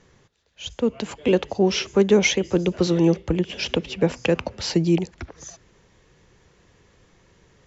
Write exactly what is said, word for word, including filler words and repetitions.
что ты в клетку лучше пойдешь, я пойду позвоню в полицию, чтобы тебя в клетку посадили.